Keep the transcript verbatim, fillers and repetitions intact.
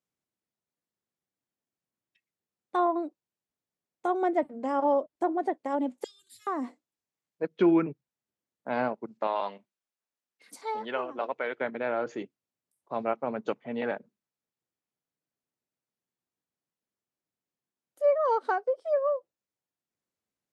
ต้อง ต้องมาจากดาว ต้องมาจากดาวเนปจูนค่ะ เนปจูน อ้าว คุณตอง ใช่คอย่างงี้เรา ่เราะ ก็ไปด้วยกันไม่ได้แล้วสิ ความรักเรามันจบแค่นี้แหละ จริงเหรอคะพี่คิว?